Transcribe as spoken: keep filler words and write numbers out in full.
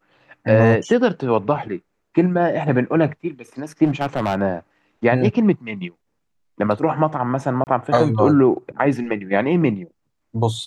آه، معرفش. تقدر توضح لي كلمة احنا بنقولها كتير بس ناس كتير مش عارفة معناها. يعني مم. ايه كلمة منيو؟ لما تروح مطعم مثلا مطعم فخم ايوه، تقول له عايز المنيو، يعني ايه منيو؟ بص